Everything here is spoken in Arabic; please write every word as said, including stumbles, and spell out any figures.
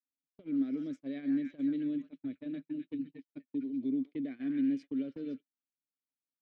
المعلومة سريعة إن أنت من وأنت في مكانك ممكن تفتح جرو جروب كده عام الناس كلّها تقدر